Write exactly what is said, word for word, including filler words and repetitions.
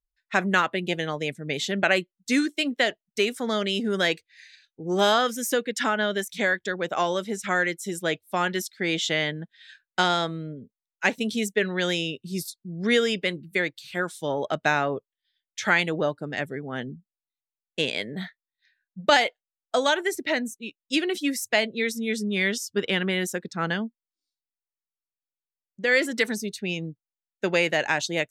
have not been given all the information. But I do think that Dave Filoni, who like loves Ahsoka Tano, this character with all of his heart, it's his like fondest creation. Um, I think he's been really, he's really been very careful about trying to welcome everyone in. But a lot of this depends, even if you've spent years and years and years with animated Ahsoka Tano, there is a difference between the way that Ashley